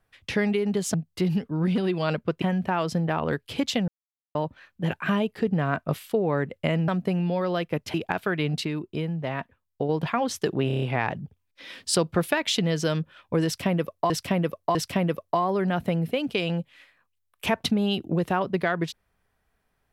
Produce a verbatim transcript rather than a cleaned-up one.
turned into some didn't really want to put the ten thousand dollars kitchen that I could not afford and something more like a t- effort into in that old house that we had. So perfectionism, or this kind of this kind of this kind of all or nothing thinking, kept me without the garbage